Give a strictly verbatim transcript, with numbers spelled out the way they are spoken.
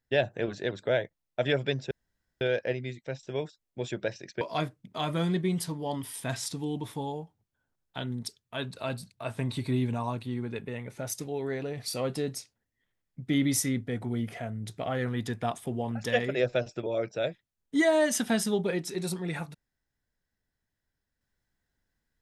Yeah, it was it was great. Have you ever been to uh, any music festivals? What's your best But experience? I've I've only been to one festival before, and I I I think you could even argue with it being a festival, really. So I did B B C Big Weekend, but I only did that for one That's definitely day. a festival, I would say. Yeah, it's a festival, but it's it doesn't really have